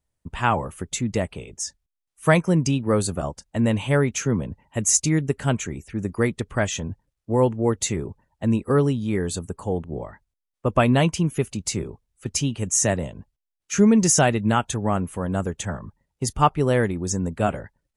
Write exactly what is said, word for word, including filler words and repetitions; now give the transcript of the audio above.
power for two decades. Franklin D. Roosevelt and then Harry Truman had steered the country through the Great Depression, World War Two, and the early years of the Cold War. But by nineteen fifty-two, fatigue had set in. Truman decided not to run for another term. His popularity was in the gutter,